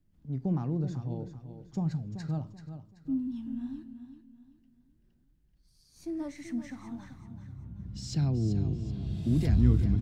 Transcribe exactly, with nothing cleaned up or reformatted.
你过马路的时候撞上我们车了。你们现在是什么时候了？下午五点。你有什么